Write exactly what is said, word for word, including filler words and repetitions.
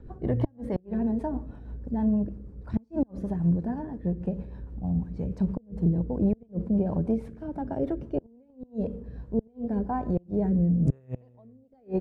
이렇게 하면서 얘기를 하면서 난 관심이 없어서 안 보다가 그렇게 어 이제 접근을 들려고 이율이 높은 게 어디 있을까 하다가 이렇게 은행이 은행가가 얘기하는 네.